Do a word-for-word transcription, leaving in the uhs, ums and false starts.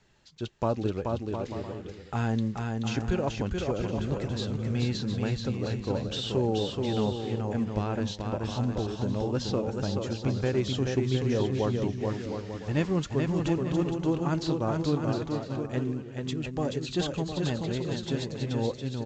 just badly written, badly written. And, and she put it up on Twitter, and look at this amazing letter that I got. I'm so, so you know, you know, embarrassed, but humbled, and all this sort of thing. She's been very social media worthy, and everyone's going, no, don't, don't, don't answer that, don't answer that. And, and she was, but it's just complimentary. It's just, you know, you know.